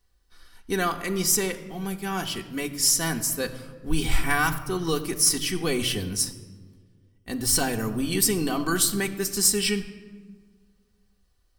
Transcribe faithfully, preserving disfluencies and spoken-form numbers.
You know, and you say, oh my gosh, it makes sense that we have to look at situations and decide, are we using numbers to make this decision?